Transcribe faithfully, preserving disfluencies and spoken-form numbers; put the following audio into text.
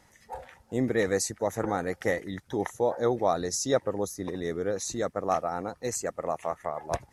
In breve si può affermare che il tuffo è uguale sia per lo stile libero, sia per la rana e sia per la farfalla.